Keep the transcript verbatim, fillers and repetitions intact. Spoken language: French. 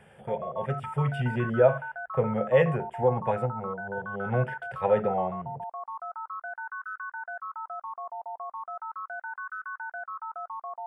En fait, il faut utiliser l'I A comme aide. Tu vois, moi, par exemple, mon, mon, mon oncle qui travaille dans...